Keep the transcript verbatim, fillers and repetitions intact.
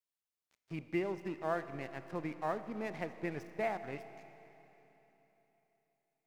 He builds the argument until the argument has been established,